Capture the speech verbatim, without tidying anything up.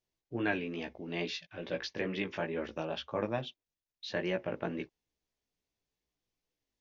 Una línia que uneix els extrems inferiors de les cordes seria perpendicular.